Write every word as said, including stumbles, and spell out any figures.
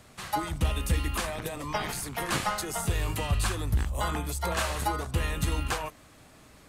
We about to take the crowd down to Mike's and Creek. Just sandbar chillin' under the stars with a banjo bar.